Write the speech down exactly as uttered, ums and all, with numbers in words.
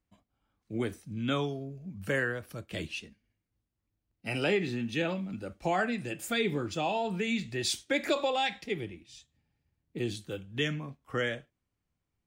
with no verification. And ladies and gentlemen, the party that favors all these despicable activities is the Democrat